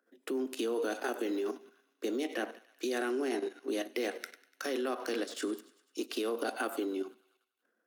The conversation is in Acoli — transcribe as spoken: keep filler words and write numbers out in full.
tung Kyoga Avenue pi mita pyera angwen wi adek ka ilok ki lacuc i Kyoga Avenue.